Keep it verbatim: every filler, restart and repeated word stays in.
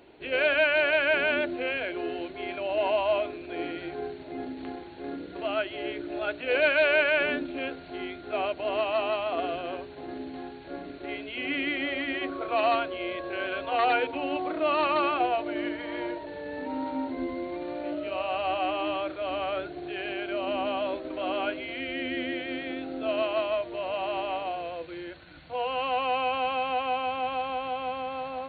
Ветер умиленный своих младенческих забав, тени хранительной дубравы, я разделял твои забавы. А-а-а.